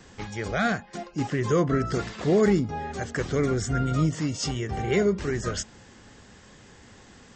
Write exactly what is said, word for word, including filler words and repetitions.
и дела, и предобрый тот корень, от которого знаменитые сие древо произошло.